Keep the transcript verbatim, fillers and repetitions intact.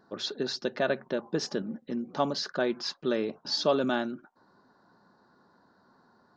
is the character Piston in Thomas Kite's play Soliman.